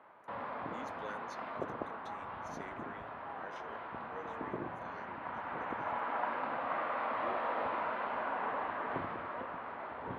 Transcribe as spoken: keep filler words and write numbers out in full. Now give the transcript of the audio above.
These blends often contain savory, marjoram, rosemary, thyme, and oregano.